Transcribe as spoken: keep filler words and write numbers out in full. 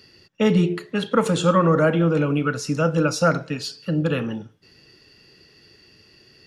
Eric es profesor honorario de la Universidad de las Artes en Bremen.